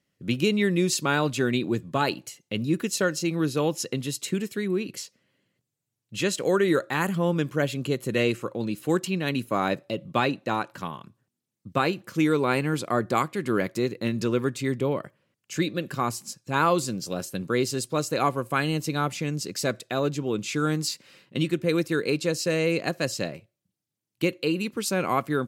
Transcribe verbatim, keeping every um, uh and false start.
Begin your new smile journey with Byte, and you could start seeing results in just two to three weeks. Just order your at-home impression kit today for only fourteen ninety-five at byte dot com. Byte clear aligners are doctor-directed and delivered to your door. Treatment costs thousands less than braces, plus they offer financing options, accept eligible insurance, and you could pay with your H S A, F S A. Get eighty percent off your